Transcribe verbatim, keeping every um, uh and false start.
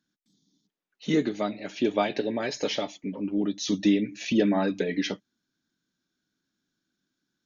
Hier gewann er vier weitere Meisterschaften und wurde zudem viermal belgischer